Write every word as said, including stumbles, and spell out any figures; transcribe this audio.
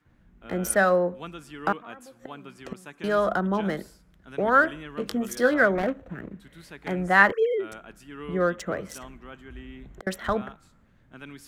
And Uh, so one point zero a at horrible thing one point zero can seconds steal a it moment, jumps, and then with a or linear it can steal your progression lifetime, to two and seconds. that is Uh, at zero your it goes choice. down gradually There's like help that, and then with